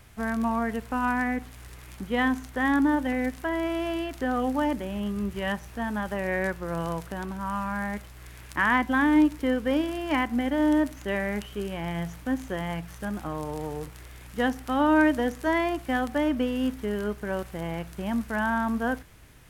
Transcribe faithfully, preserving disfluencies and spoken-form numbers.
Nevermore depart. Just another fatal wedding, just another broken heart. I'd like to be admitted, sir, she asked the sexton old, just for the sake of baby, to protect him from the